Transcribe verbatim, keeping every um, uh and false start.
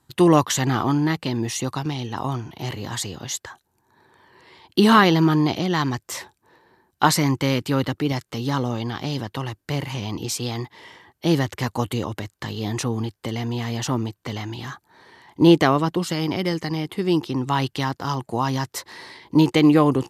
Tuloksena on näkemys, joka meillä on eri asioista. Ihailemanne elämät, asenteet, joita pidätte jaloina, eivät ole perheenisien, eivätkä kotiopettajien suunnittelemia ja sommittelemia. Niitä ovat usein edeltäneet hyvinkin vaikeat alkuajat, niiden jouduttua